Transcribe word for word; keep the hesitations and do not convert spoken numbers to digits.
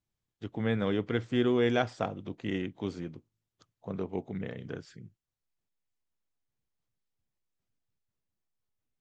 de comer não. Eu prefiro ele assado do que cozido, quando eu vou comer ainda assim.